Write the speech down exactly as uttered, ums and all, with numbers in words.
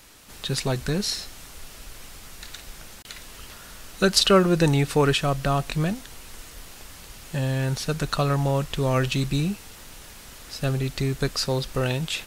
just like this. Let's start with a new Photoshop document and set the color mode to R G B, seventy-two pixels per inch.